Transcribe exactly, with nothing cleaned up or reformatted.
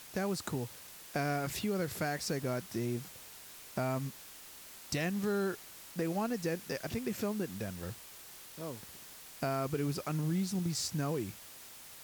that was cool. Uh, a few other facts I got, Dave. Um, Denver, they wanted, Den- I think they filmed it in Denver. Oh. Uh, but it was unreasonably snowy.